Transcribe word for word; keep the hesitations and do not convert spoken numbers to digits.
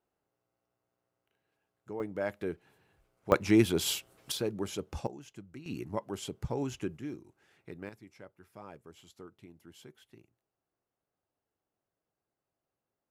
Going back to what Jesus said we're supposed to be and what we're supposed to do in Matthew chapter five, verses thirteen through sixteen.